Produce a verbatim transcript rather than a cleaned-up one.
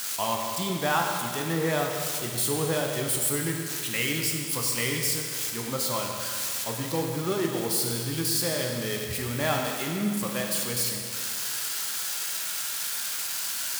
Og din vært i denne her episode her, det er jo selvfølgelig Klagelsen for Slagelse, Jonas Holm. Og vi går videre i vores lille serie med pionererne inden for dansk wrestling.